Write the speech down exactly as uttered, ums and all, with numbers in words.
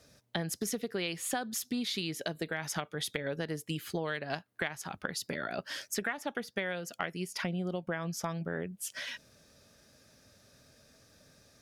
and specifically a subspecies of the grasshopper sparrow that is the Florida grasshopper sparrow. So grasshopper sparrows are these tiny little brown songbirds.